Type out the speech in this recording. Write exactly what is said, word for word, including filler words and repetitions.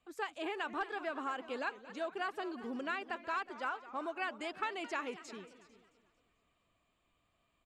सा एहन अभद्र व्यवहार केलक जे ओकरा संग घुमनाइ तक कात जाओ हम ओकरा देखा नहि चाहैत छी।